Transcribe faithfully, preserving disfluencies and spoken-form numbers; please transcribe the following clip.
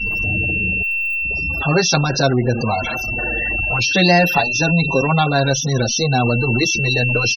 હવે સમાચાર વિગતવાર. ઓસ્ટ્રેલિયાએ ફાઇઝરની કોરોના વાયરસની રસીના વધુ વીસ મિલિયન ડોઝ